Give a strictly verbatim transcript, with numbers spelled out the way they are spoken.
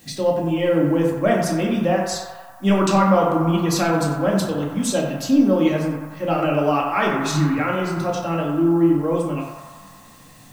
still up in the air with Wentz, and maybe that's, you know, we're talking about the media silence of Wentz, but like you said, the team really hasn't hit on it a lot either. Sirianni hasn't touched on it, Lurie, Roseman.